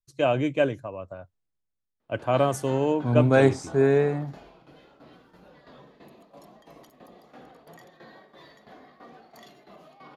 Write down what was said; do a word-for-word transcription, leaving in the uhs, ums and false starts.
उसके आगे क्या लिखा हुआ था? अठारह सौ मुंबई से